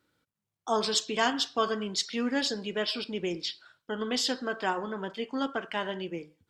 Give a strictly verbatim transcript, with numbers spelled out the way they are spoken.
Els aspirants poden inscriure's en diversos nivells, però només s'admetrà una matrícula per cada nivell.